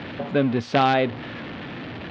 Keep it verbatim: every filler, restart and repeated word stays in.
help them decide